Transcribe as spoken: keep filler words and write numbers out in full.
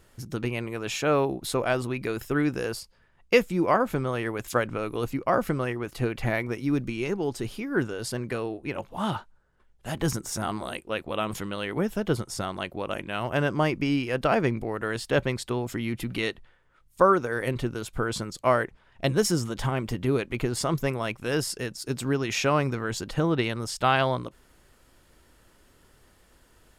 at the beginning of the show. So as we go through this, if you are familiar with Fred Vogel, if you are familiar with Toe Tag, that you would be able to hear this and go, you know, wow, that doesn't sound like, like what I'm familiar with. That doesn't sound like what I know. And it might be a diving board or a stepping stool for you to get further into this person's art. And this is the time to do it, because something like this, it's it's really showing the versatility and the style and the